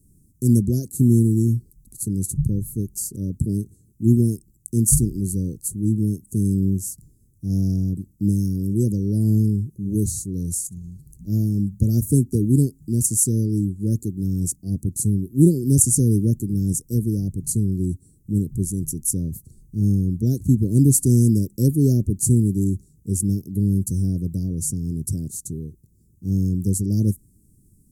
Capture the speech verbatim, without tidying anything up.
in the black community, to Mister Pofik's uh, point, we want instant results. We want things um, now, and we have a long wish list. Mm-hmm. Um, but I think that we don't necessarily recognize opportunity. We don't necessarily recognize every opportunity when it presents itself. Um, black people understand that every opportunity is not going to have a dollar sign attached to it. Um, there's a lot of